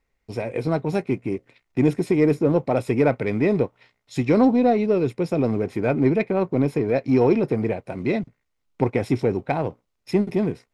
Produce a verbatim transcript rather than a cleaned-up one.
O sea, es una cosa que, que tienes que seguir estudiando para seguir aprendiendo. Si yo no hubiera ido después a la universidad, me hubiera quedado con esa idea y hoy lo tendría también, porque así fue educado. ¿Sí entiendes?